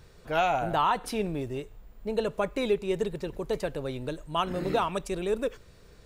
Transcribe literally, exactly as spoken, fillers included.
இந்த ஆட்சியின் மீது நீங்கள் பட்டியலிட்டு எதிர்க்கட்சிகள் குற்றச்சாட்டு வையுங்கள். மாண்புமிகு அமைச்சரிலிருந்து